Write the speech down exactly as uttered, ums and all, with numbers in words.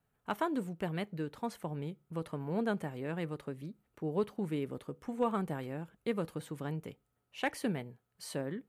afin de vous permettre de transformer votre monde intérieur et votre vie pour retrouver votre pouvoir intérieur et votre souveraineté. Chaque semaine, seul